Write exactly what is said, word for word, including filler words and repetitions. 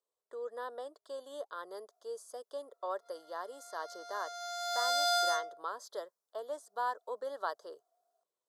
Tournament के लिए आनंद के सेकंड और तैयारी साझेदार स्पेनिश ग्रैंड मास्टर एलिसबार ओबिलवा थे।